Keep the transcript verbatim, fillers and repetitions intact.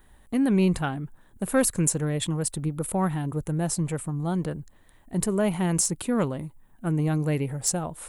In the meantime, the first consideration was to be beforehand with the messenger from London, and to lay hands securely on the young lady herself.